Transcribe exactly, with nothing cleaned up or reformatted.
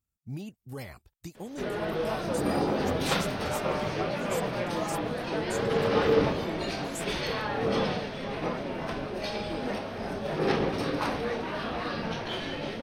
Meet Ramp, the only